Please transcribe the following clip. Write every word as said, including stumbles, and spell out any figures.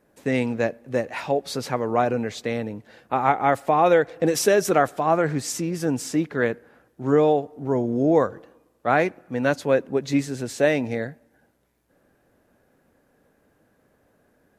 thing that, that helps us have a right understanding. Our, our Father, and it says that our Father who sees in secret will reward, right? I mean, that's what, what Jesus is saying here.